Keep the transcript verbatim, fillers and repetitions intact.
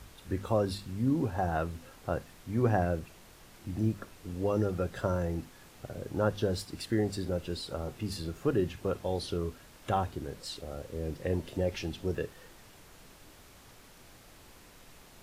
because you have uh, you have unique, one-of-a-kind, uh, not just experiences, not just uh, pieces of footage, but also documents uh, and, and connections with it.